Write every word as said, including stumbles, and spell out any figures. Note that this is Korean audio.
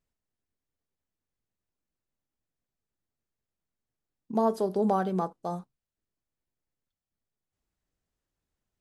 맞아, 너 말이 맞다.